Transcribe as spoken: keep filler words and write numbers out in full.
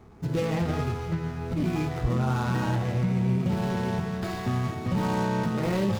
Dad, he cried, and